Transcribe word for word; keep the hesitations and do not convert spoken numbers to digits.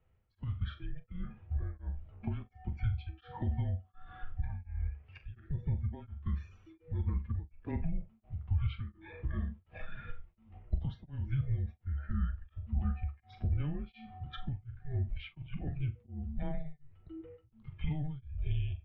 Сколько ж лимиты по пациенте przychodzą, jak nas nazywają, to jest nadal temat tabu, niektórzy się utożsamiają z jedną z tych, o jakich wspomniałeś, aczkolwiek no, jeśli chodzi o mnie, to mam dyplomy i